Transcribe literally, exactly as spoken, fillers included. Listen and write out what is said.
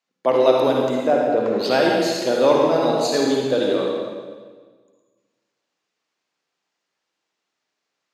per la quantitat de mosaics que adornen el seu interior.